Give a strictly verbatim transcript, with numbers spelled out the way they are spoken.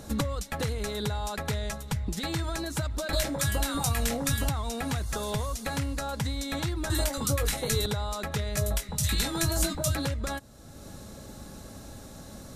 गोते लाके जीवन सफल बनाऊं बनाऊं मैं तो गंगा जी मैं गोते लाके जीवन सफल बन